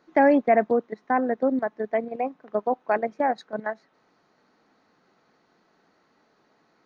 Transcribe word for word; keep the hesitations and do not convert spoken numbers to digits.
Ida Oidjärv puutus talle tundmatu Danilenkoga kokku alles jaoskonnas.